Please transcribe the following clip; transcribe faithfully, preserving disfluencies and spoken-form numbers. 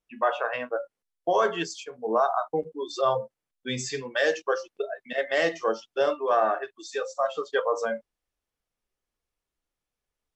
de baixa renda pode estimular a conclusão do ensino médio, ajuda, médio ajudando a reduzir as taxas de evasão?